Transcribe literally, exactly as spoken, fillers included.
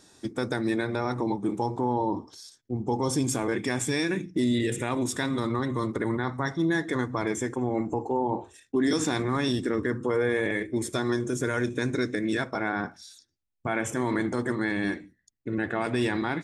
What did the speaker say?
Ahorita también andaba como que un poco, un poco sin saber qué hacer y estaba buscando, ¿no? Encontré una página que me parece como un poco curiosa, ¿no? Y creo que puede justamente ser ahorita entretenida para, para este momento que me, que me acabas de llamar.